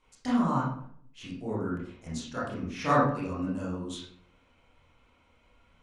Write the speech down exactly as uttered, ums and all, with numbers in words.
"Stop," she ordered, and struck him sharply on the nose.